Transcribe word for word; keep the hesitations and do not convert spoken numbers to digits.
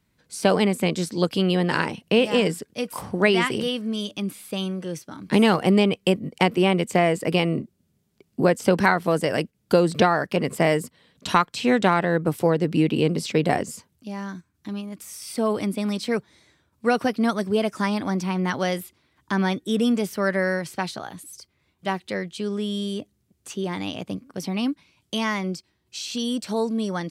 So innocent, just looking you in the eye. It yeah, is it's, crazy. That gave me insane goosebumps. I know. And then it at the end it says, again, what's so powerful is it like goes dark and it says, talk to your daughter before the beauty industry does. Yeah. I mean, it's so insanely true. Real quick note, like we had a client one time that was um, an eating disorder specialist. Doctor Julie Tiane, I think was her name. And she told me one